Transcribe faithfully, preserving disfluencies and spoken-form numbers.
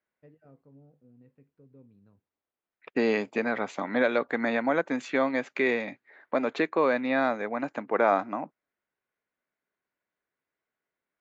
ha llevado como un efecto dominó. Sí, tienes razón. Mira, lo que me llamó la atención es que, bueno, Checo venía de buenas temporadas, ¿no?